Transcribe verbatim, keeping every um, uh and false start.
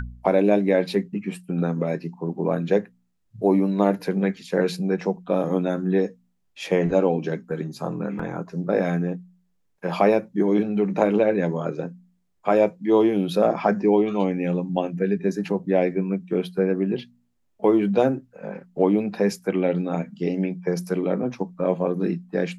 paralel gerçeklik üstünden belki kurgulanacak oyunlar tırnak içerisinde çok daha önemli şeyler olacaklar insanların hayatında. Yani e, hayat bir oyundur derler ya bazen. Hayat bir oyunsa hadi oyun oynayalım mantalitesi çok yaygınlık gösterebilir. O yüzden e, oyun testerlarına, gaming testerlarına çok daha fazla ihtiyaç